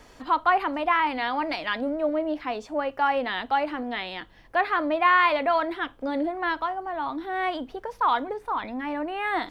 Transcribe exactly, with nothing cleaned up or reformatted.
พอก้อยทำไม่ได้นะวันไหนร้านยุ่งๆไม่มีใครช่วยก้อยนะก้อยทำไงอ่ะก็ทำไม่ได้แล้วโดนหักเงินขึ้นมาก้อยก็มาร้องไห้อีกพี่ก็สอนไม่รู้สอนยังไงแล้วเนี่ย